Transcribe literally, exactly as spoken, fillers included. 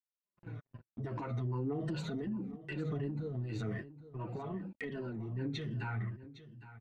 D'acord amb el Nou Testament, era parenta d'Elisabet, la qual era del llinatge d'Aaron.